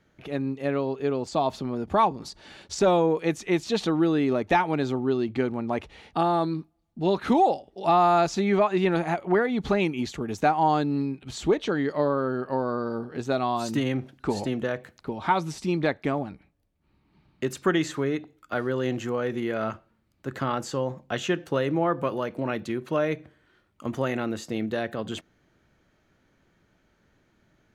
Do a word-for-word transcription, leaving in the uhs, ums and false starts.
and it'll it'll solve some of the problems. So it's it's just a really like that one is a really good one. Like, um, well, cool. Uh, so you've you know where are you playing Eastward? Is that on Switch or or or is that on Steam? Cool. Steam Deck. Cool. How's the Steam Deck going? It's pretty sweet. I really enjoy the uh, the console. I should play more, but like when I do play, I'm playing on the Steam Deck. I'll just